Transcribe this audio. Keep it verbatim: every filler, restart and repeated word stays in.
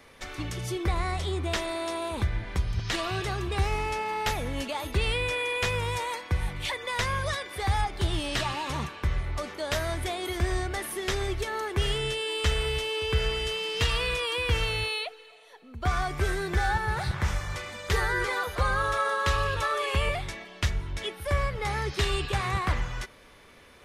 気にしないで今日の願い叶う時が訪れますように僕のこの想いいつの日か